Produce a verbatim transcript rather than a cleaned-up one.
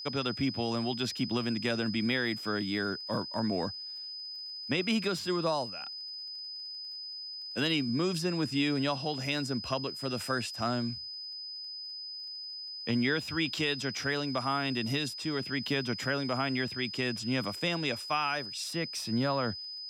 couple other people and we'll just keep living together and be married for a year or, or more. Maybe he goes through with all of that. And then he moves in with you and y'all hold hands in public for the first time. And your three kids are trailing behind and his two or three kids are trailing behind your three kids. And you have a family of five or six and y'all are